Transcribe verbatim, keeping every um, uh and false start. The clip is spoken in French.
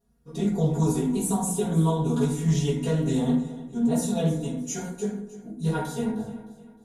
est composée essentiellement de réfugiés chaldéens de nationalité turque ou irakienne.